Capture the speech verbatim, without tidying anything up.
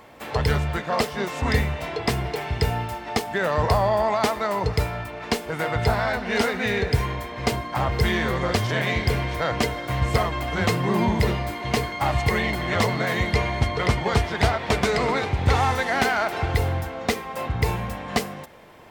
Just because you're sweet, girl, all I know is every time you're here, I feel a change, something moving. I scream your name. Look what you got to do. It's darling, I